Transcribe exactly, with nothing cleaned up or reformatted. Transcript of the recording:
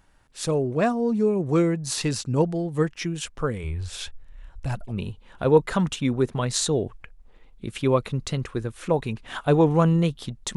So well your words his noble virtues praise, that me I will come to you with my sword. If you are content with a flogging, I will run naked to